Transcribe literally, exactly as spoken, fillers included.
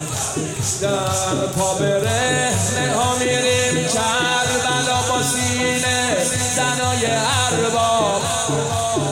در پا برهنه ها میریم کربلا با سینه زنای ارباب